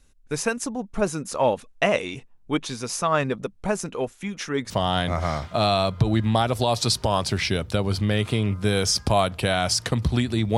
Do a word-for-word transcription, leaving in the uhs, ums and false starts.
The sensible presence of A, which is a sign of the present or future existence. Fine. Uh-huh. Uh, but we might have lost a sponsorship that was making this podcast completely